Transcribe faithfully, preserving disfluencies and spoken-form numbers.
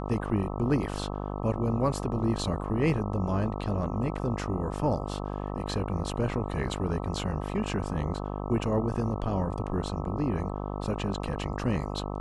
they create beliefs. But when once the beliefs are created, the mind cannot make them true or false, except in the special case where they concern future things which are within the power of the person believing, such as catching trains.